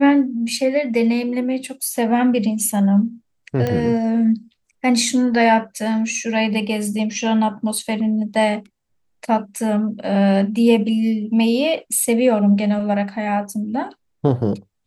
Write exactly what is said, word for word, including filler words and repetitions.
Ben bir şeyleri deneyimlemeyi çok seven bir insanım. Hı hı. Ee, Hani şunu da yaptım, şurayı da gezdim, şuranın atmosferini de tattım e, diyebilmeyi seviyorum genel olarak hayatımda. Hı hı.